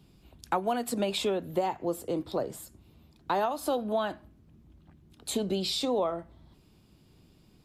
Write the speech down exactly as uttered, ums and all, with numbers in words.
I wanted to make sure that was in place. I also want to be sure